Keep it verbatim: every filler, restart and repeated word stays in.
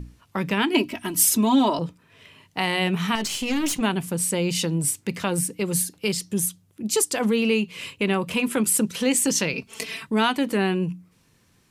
organic and small, um, had huge manifestations because it was it was just a really, you know, came from simplicity rather than